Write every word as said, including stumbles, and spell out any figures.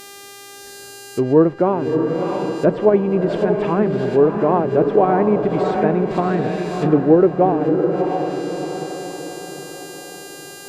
The Word of God. That's why you need to spend time in the Word of God. That's why I need to be spending time in the Word of God.